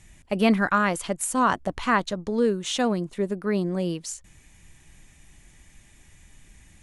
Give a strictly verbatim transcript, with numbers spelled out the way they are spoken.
Again her eyes had sought the patch of blue showing through the green leaves.